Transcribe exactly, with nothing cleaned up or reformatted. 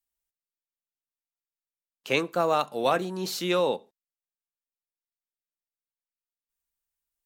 喧嘩は終わりにしよう。